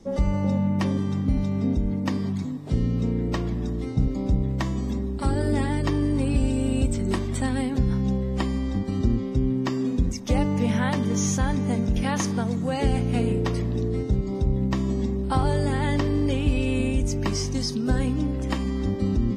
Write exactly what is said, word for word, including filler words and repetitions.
My weight. All I need's peace, this mind.